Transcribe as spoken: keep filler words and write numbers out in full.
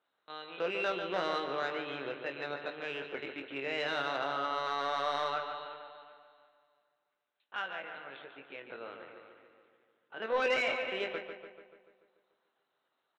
സ്വല്ലല്ലാഹു അലൈഹി വസല്ലം തങ്ങൾ പഠിപ്പിക്കുകയാണ്. ആ കാര്യം നമ്മൾ ശ്രദ്ധിക്കേണ്ടതാണ്. അതുപോലെ